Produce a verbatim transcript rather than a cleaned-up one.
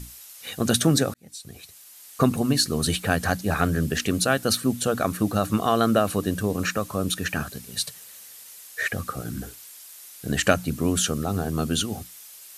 Und das tun sie auch jetzt nicht. Kompromisslosigkeit hat ihr Handeln bestimmt, seit das Flugzeug am Flughafen Arlanda vor den Toren Stockholms gestartet ist. Stockholm. Eine Stadt, die Bruce schon lange einmal besuchen